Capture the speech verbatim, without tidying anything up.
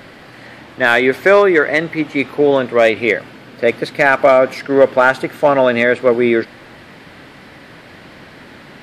Now you fill your N P G coolant right here. Take this cap out, screw a plastic funnel in here, is what we use.